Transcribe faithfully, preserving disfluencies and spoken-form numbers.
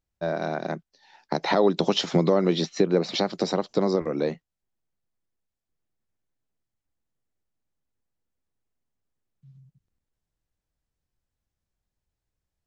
آه، هتحاول تخش في موضوع الماجستير ده، بس مش عارف انت صرفت نظر ولا ايه.